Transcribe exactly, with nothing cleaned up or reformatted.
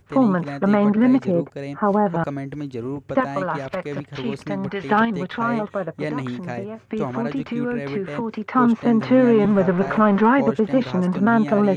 Performance remained limited. However, several aspects of chieftain design were trialed by the production V F B forty-two oh two forty ton Centurion with a reclined driver position and mantle